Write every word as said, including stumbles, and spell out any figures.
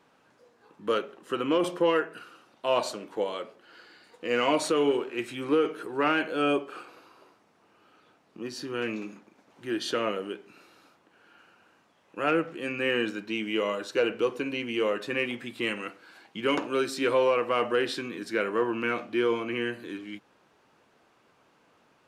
But for the most part, awesome quad. And also, if you look right up, let me see if I can get a shot of it. Right up in there is the D V R. It's got a built-in D V R, ten eighty p camera. You don't really see a whole lot of vibration. It's got a rubber mount deal on here. If you